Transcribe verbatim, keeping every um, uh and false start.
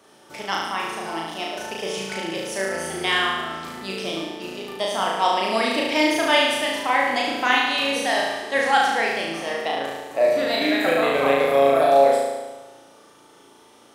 Could not find someone on campus because you couldn't get service, and now you can, you can, that's not a problem anymore. You can pin somebody in Spence Park and they can find you, so there's lots of great things that are better. Heck, you couldn't even make a phone call or